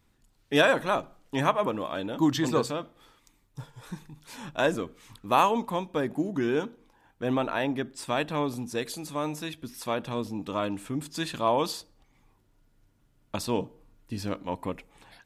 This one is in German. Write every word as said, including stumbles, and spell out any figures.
Ja, ja, klar. Ich habe aber nur eine. Gut, schieß los. Deshalb, also, warum kommt bei Google, wenn man eingibt zweitausendsechsundzwanzig bis zweitausenddreiundfünfzig raus? Ach so, diese, oh Gott.